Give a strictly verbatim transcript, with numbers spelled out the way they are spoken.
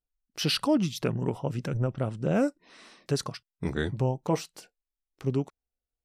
przeszkodzić temu ruchowi tak naprawdę, to jest koszt. Okay. Bo koszt produktu